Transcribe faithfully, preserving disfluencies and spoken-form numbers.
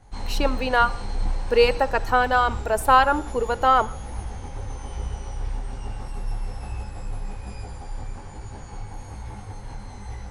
लक्ष्यं विना प्रेतकथानां प्रसारं कुर्वताम्।